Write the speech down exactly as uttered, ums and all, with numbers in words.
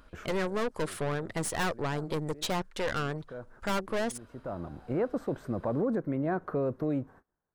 in a local form as outlined in the chapter on progress. И это, собственно, подводит меня к той